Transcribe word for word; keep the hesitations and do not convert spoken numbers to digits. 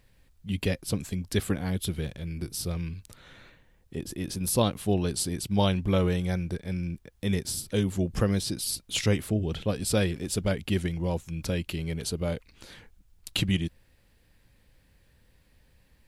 you get something different out of it, and it's um it's it's insightful, it's it's mind blowing, and and in its overall premise, it's straightforward. Like you say, it's about giving rather than taking, and it's about community.